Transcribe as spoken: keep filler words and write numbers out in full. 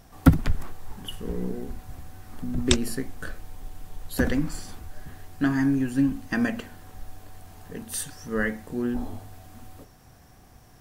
So basic settings. Now I'm using Emmet. It's very cool.